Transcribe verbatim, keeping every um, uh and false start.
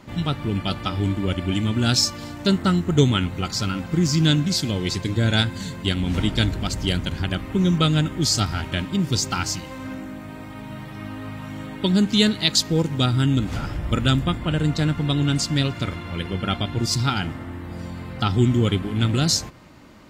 empat puluh empat tahun dua ribu lima belas tentang pedoman pelaksanaan perizinan di Sulawesi Tenggara yang memberikan kepastian terhadap pengembangan usaha dan investasi. Penghentian ekspor bahan mentah berdampak pada rencana pembangunan smelter oleh beberapa perusahaan. Tahun dua ribu enam belas,